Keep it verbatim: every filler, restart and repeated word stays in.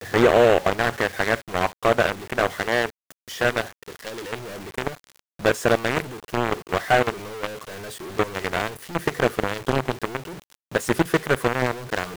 هي اه اي نعم كانت حاجات معقده قبل كده او حاجات شبه الخيال العلمي قبل كده، بس لما جه دكتور وحاول ان هو يقنع الناس يقول لهم يا جدعان في فكره فلانيه انتوا ممكن تموتوا، بس في فكره فلانيه ممكن اعملها